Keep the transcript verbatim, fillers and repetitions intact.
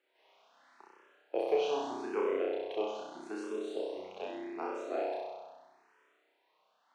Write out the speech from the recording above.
Officials of the government toasted the physical sovereignty last night.